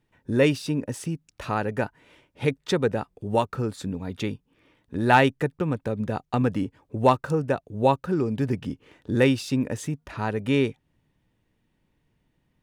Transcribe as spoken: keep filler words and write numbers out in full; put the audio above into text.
ꯂꯩꯁꯤꯡ ꯑꯁꯤ ꯊꯥꯔꯒ ꯍꯦꯛꯆꯕꯗ ꯋꯥꯈꯜꯁꯨ ꯅꯨꯡꯉꯥꯏꯖꯩ꯫ ꯂꯥꯏ ꯀꯠꯄ ꯃꯇꯝꯗ ꯑꯃꯗꯤ ꯋꯥꯈꯜꯗ ꯋꯥꯈꯜꯂꯣꯟꯗꯨꯗꯒꯤ ꯂꯩꯁꯤꯡ ꯑꯁꯤ ꯊꯥꯔꯒꯦ